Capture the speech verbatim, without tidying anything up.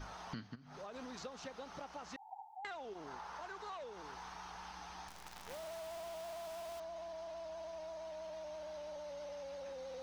Uhum. Olha o Luizão chegando para fazer. Olha o gol! Gol!